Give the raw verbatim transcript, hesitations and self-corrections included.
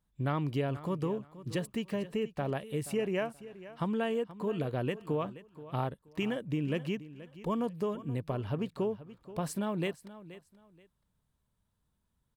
ᱱᱟᱢᱜᱤᱭᱟᱞ ᱠᱚᱫᱚ ᱡᱟᱹᱥᱛᱤ ᱠᱟᱭᱛᱮ ᱛᱟᱞᱟ ᱮᱥᱤᱭᱟ ᱨᱮᱭᱟᱜ ᱦᱟᱢᱞᱟᱭᱮᱫ ᱠᱚ ᱞᱟᱜᱟ ᱞᱮᱫ ᱠᱚᱣᱟ ᱟᱨ ᱛᱤᱱᱟᱹᱜ ᱫᱤᱱ ᱞᱟᱹᱜᱤᱫ ᱯᱚᱱᱚᱛ ᱫᱚ ᱱᱮᱯᱟᱞ ᱦᱟᱹᱵᱤᱡ ᱠᱚ ᱯᱟᱥᱱᱟᱣ ᱞᱮᱫ ᱾